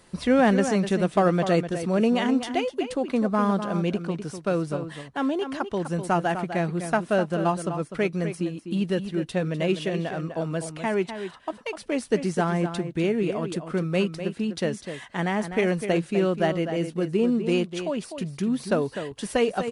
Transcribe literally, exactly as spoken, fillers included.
Through and listening to the Forum at eight this morning, and today we're talking about a medical disposal. Now, many couples in South Africa who suffer the loss of a pregnancy, either through termination um, or miscarriage, often express the desire to bury or to cremate the fetus. And as parents, they feel that it is within their choice to do so, to say a